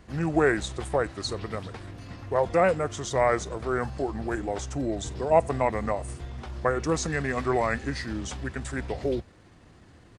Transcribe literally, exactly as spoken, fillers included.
new ways to fight this epidemic. While diet and exercise are very important weight loss tools, they're often not enough. By addressing any underlying issues, we can treat the whole